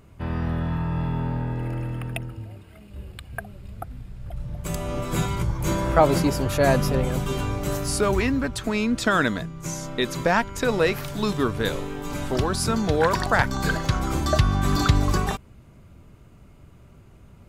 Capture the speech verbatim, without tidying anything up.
Probably see some shad sitting up here. So in between tournaments, it's back to Lake Pflugerville for some more practice.